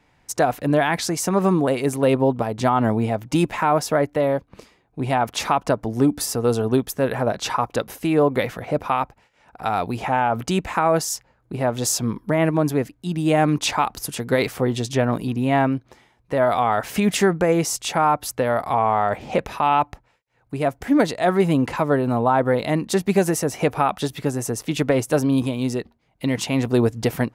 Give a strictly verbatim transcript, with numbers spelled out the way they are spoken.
stuff. And they're actually, some of them is labeled by genre. We have deep house right there. We have chopped up loops. So those are loops that have that chopped up feel, great for hip hop. Uh, we have deep house. We have just some random ones. We have E D M chops, which are great for just general E D M. There are future-based chops. There are hip-hop. We have pretty much everything covered in the library. And just because it says hip-hop, just because it says future-based, doesn't mean you can't use it interchangeably with different